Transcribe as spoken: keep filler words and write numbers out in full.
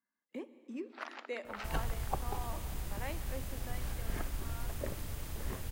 え言うってお疲れそう。ライブ取材しております。